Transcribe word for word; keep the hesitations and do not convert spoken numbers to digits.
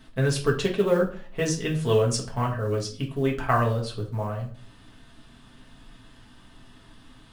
In this particular, his influence upon her was equally powerless with mine.